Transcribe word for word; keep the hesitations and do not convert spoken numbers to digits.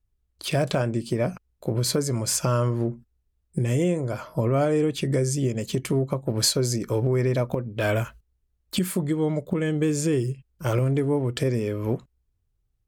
kyatandikira ku busozi musanvu naye nga olwaleero kigaziye ne kituuka ku busozi obuwererako ddala. Kifugibwa omukulembeze alondebwa obutereevu